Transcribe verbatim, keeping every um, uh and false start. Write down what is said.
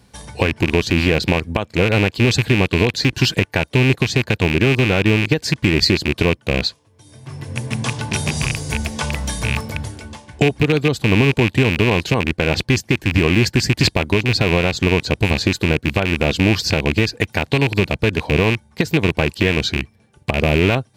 Ο Υπουργός Υγείας Mark Butler ανακοίνωσε χρηματοδότηση ύψους εκατόν είκοσι εκατομμυρίων δολαρίων για τις υπηρεσίες μητρότητας. Ο πρόεδρος των ΗΠΑ, Donald Trump, υπερασπίστηκε τη διολίσθηση της παγκόσμιας αγοράς λόγω της απόφασής του να επιβάλλει δασμούς στις αγωγές εκατόν ογδόντα πέντε χωρών και στην Ευρωπαϊκή Ένωση. Παράλληλα,